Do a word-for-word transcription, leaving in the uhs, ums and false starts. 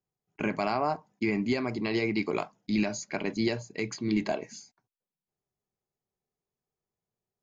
Reparaba y vendía maquinaria agrícola y las carretillas ex-militares.